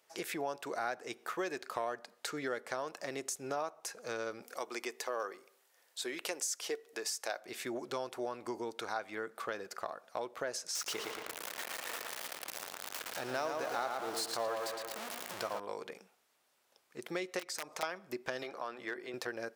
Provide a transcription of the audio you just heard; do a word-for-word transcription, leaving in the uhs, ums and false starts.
if you want to add a credit card to your account and it's not um, obligatory. So you can skip this step if you don't want Google to have your credit card. I'll press skip. And now the app will start downloading. It may take some time depending on your internet